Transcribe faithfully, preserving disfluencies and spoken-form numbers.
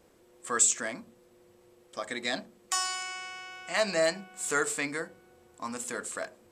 first string, pluck it again, and then third finger on the third fret.